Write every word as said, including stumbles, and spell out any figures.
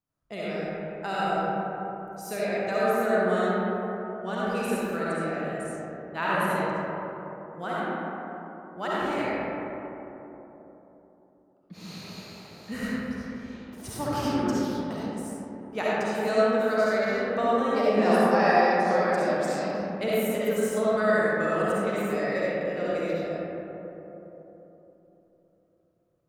Anyway, um, so yeah, that was their one one piece of forensic evidence. That is it. One one hair. It's fucking ridiculous. Yeah, do you feel the frustration bubbling? Yeah, no, I totally understand. It's it's a slow burn, but once it gets there, it, it'll get you.